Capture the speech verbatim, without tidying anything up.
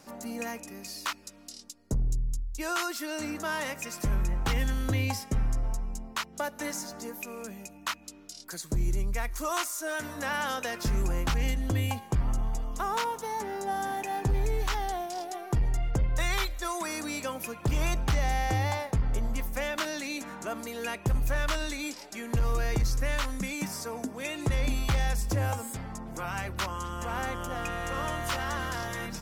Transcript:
be like this. Usually my exes turn to enemies, but this is different, cause we done got closer now that you ain't with me. All that love that we had, ain't no way we gon' forget that. And your family, love me like I'm family. You know where you stand with me, so when they ask, tell them right one, right place, wrong time.